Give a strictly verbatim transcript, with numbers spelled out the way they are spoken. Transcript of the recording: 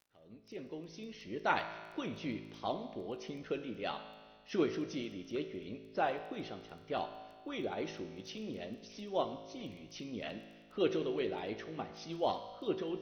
建功新时代汇聚磅礴青春力量。市委书记李杰云在会上强调，未来属于青年，希望寄予青年。贺州的未来充满希望，贺州